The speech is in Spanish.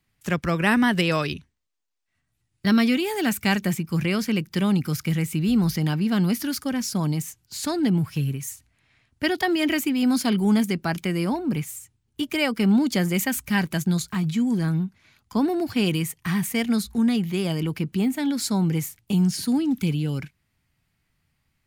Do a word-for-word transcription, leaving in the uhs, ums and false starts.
Nuestro programa de hoy. La mayoría de las cartas y correos electrónicos que recibimos en Aviva Nuestros Corazones son de mujeres, pero también recibimos algunas de parte de hombres, y creo que muchas de esas cartas nos ayudan, como mujeres, a hacernos una idea de lo que piensan los hombres en su interior.